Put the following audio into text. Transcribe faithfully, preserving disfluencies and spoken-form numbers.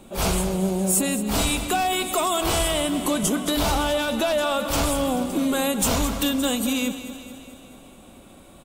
सिद्दीक़े कौनैन को झुटलाया गया क्यों, मैं झूठ नहीं